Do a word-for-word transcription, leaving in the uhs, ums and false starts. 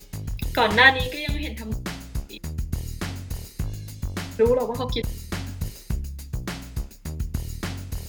ก่อนหน้านี้ก็ยังไม่เห็นทำรู้หรอกว่าเขาคิด